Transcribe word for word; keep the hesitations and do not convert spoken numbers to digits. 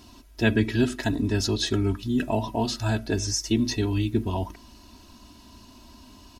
Der Begriff kann in der Soziologie auch außerhalb der Systemtheorie gebraucht werden.